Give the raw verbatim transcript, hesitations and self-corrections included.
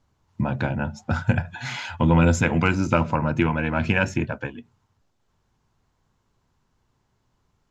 Macanas. O como, no sé, un proceso transformativo, me lo imagino así la peli.